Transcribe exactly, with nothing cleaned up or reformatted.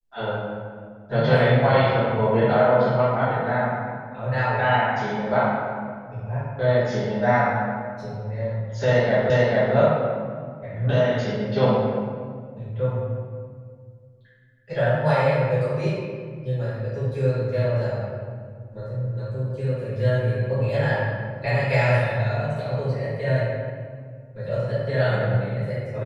ờ Trò chơi đánh quay thường phổ biến ở đâu trong văn hóa Việt Nam? Ở đâu? A. Chỉ miền Bắc. Miền Bắc. B. Chỉ miền Nam. Chỉ miền Nam. C. Cả nước. Cả D. nước. Chỉ miền Trung. Miền Trung. Cái trò đánh quay á, thì tôi có biết, nhưng mà kiểu tôi chưa từng chơi bao giờ. Mà tôi, mà tôi chưa từng chơi thì có nghĩa là khả năng cao là ở chỗ tôi sẽ ít chơi, mà chỗ tôi ít chơi thì À, tôi nghĩ nó sẽ